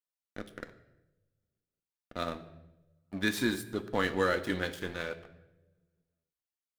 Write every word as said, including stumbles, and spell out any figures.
That's fair. Um, this is the point where I do mention that